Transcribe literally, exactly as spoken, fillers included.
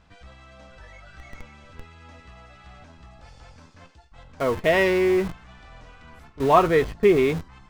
Okay. A lot of H P.